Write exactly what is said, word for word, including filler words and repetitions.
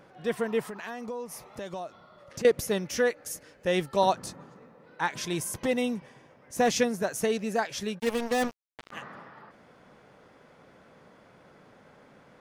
different, different angles. They've got tips and tricks. They've got actually spinning sessions that Saeed is actually giving them.